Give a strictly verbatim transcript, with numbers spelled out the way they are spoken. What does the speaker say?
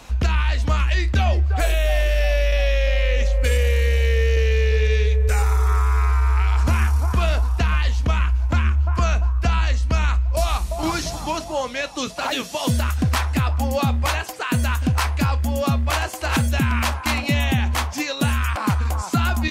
Traz mais, então, respeita. Fantasma, fantasma, ó, oh, os bons momentos tá de volta. Acabou a palhaçada, acabou a palhaçada.